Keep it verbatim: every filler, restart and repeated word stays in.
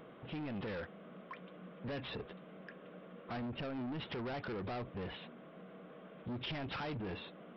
King and there. That's it. I'm telling Mister Racker about this. You can't hide this.